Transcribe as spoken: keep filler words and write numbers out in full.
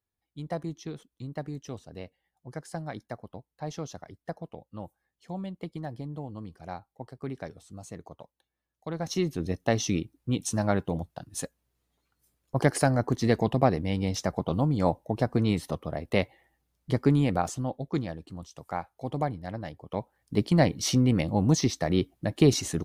インタビュー中、インタビュー調査でお客さんが言ったこと、対象者が言ったことの表面的な言動のみから顧客理解を済ませること。これが史実絶対主義につながると思ったんです。お客さんが口で言葉で明言したことのみを顧客ニーズと捉えて、逆に言えばその奥にある気持ちとか言葉にならないこと、できない心理面を無視したり軽視する